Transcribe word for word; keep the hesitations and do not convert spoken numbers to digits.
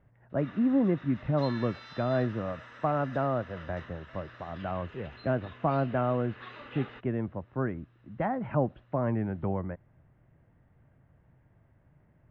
Like, even if you tell them, look, guys are five dollars, and back then it's probably five dollars. Yeah. Guys are five dollars, chicks get in for free. That helps finding a doorman.